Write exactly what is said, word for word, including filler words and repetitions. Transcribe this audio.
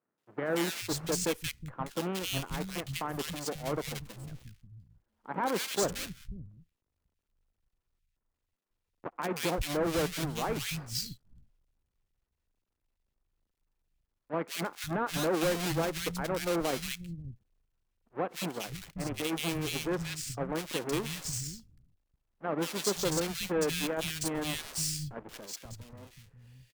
very specific company, and I can't find a single article from him. I have his Twitter, but I don't know what he writes. Like, not, not know where he writes, but I don't know, like, what he writes. And he gave me, is this a link to who? No, this is just a link to E S P N. I just said something.